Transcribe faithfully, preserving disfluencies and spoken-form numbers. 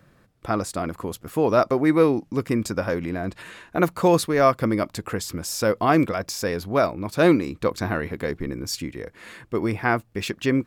Palestine, of course, before that, but we will look into the Holy Land. And of course, we are coming up to Christmas, so I'm glad to say as well, not only Doctor Harry Hagopian in the studio, but we have Bishop Jim